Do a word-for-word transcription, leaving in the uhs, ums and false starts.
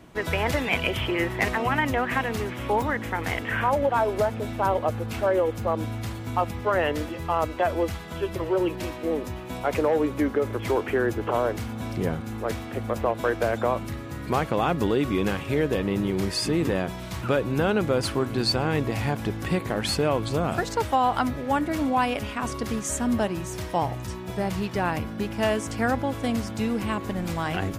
Abandonment issues, and I want to know how to move forward from it. How would I reconcile a betrayal from a friend um, that was just a really deep wound? I can always do good for short periods of time. Yeah. Like pick myself right back up. Michael, I believe you, and I hear that in you, we see that. But none of us were designed to have to pick ourselves up. First of all, I'm wondering why it has to be somebody's fault that he died, because terrible things do happen in life.